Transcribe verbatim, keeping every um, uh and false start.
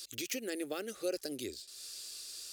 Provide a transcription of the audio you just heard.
یہ چھ ننہ وانہ حیرت انگیز۔